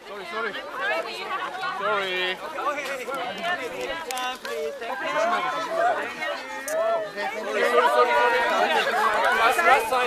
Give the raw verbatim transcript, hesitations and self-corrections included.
Sorry, sorry. Sorry. Time, please. Thank you. Sorry, sorry, sorry. Last, last time.